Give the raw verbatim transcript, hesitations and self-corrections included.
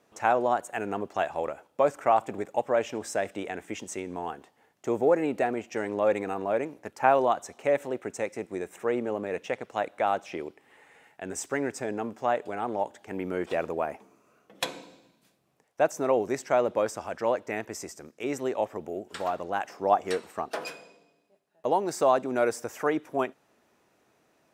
tail lights and a number plate holder, both crafted with operational safety and efficiency in mind. To avoid any damage during loading and unloading, the tail lights are carefully protected with a three millimeter checker plate guard shield, and the spring return number plate, when unlocked, can be moved out of the way. That's not all. This trailer boasts a hydraulic damper system, easily operable via the latch right here at the front. Along the side, you'll notice the three-point